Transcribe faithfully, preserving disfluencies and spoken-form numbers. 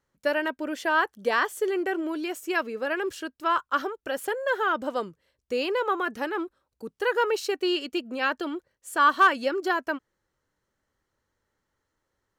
वितरणपुरुषात् gas cylinder मूल्यस्य विवरणं श्रुत्वा अहं प्रसन्नः अभवम्, तेन मम धनं कुत्र गमिष्यति इति ज्ञातुं साहाय्यं जातम्।